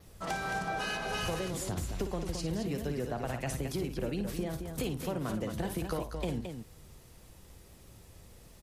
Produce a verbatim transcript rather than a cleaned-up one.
Codensa, tu concesionario Toyota para Castelló y provincia, te informan del tráfico en